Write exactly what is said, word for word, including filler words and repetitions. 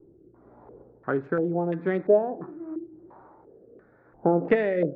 Are you sure you want to drink that? Okay.